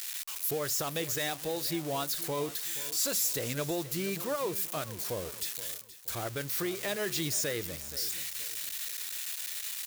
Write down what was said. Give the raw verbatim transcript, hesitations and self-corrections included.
For some examples, he wants, quote, sustainable degrowth, unquote, carbon-free energy savings,